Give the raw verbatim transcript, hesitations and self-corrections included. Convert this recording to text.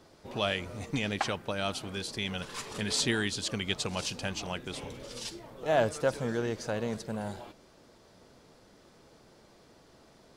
play in the N H L playoffs with this team in a, in a series that's going to get so much attention like this one? Yeah, it's definitely really exciting. It's been a